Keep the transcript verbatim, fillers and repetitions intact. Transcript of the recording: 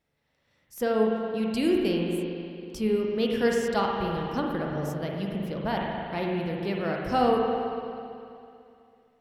So you do things to make her stop being uncomfortable so that you can feel better, right? You either give her a coat